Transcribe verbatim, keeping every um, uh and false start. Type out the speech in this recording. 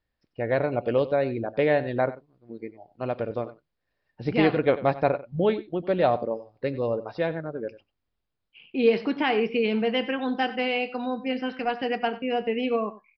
que agarran la pelota y la pegan en el arco, como que no, no la perdonan. Así que yo creo Ya. que va a estar muy, muy peleado, pero tengo demasiadas ganas de verlo. Y escucha, y si en vez de preguntarte cómo piensas que va a ser el partido, te digo